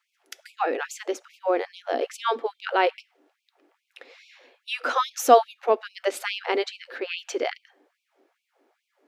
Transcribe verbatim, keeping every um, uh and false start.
quote, and I've said this before in another example, but like, you can't solve a problem with the same energy that created it.